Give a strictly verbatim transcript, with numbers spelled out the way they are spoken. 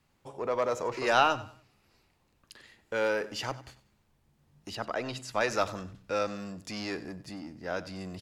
Oder war das auch schon? Ja, äh, ich habe ich hab eigentlich zwei Sachen, ähm, die, die, ja, die nicht